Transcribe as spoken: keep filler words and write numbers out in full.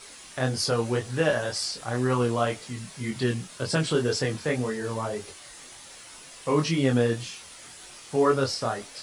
And so with this, I really liked you, you did essentially the same thing where you're like, O G image for the site,